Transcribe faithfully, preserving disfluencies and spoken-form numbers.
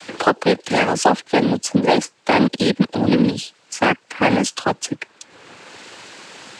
proprietäre Software nutzen lässt, dann eben ohne mich, sagt Hannes trotzig.